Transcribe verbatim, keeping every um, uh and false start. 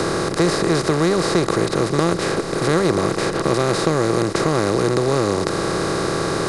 This is the real secret of much, very much, of our sorrow and trial in the world.